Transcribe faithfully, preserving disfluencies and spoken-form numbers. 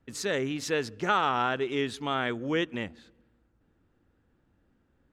Say, he says, God is my witness.